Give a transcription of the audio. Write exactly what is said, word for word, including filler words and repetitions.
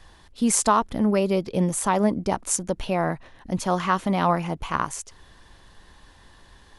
He stopped and waited in the silent depths of the pear until half an hour had passed.